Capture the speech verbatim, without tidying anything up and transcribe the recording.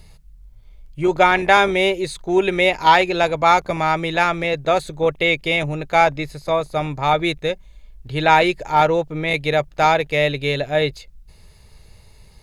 युगाण्डामे इसकुलमे आगि लगबाक मामिलामे दस गोटेकेँ हुनका दिससँ सम्भावित ढिलाइक आरोपमे गिरफ्तार कयल गेल अछि।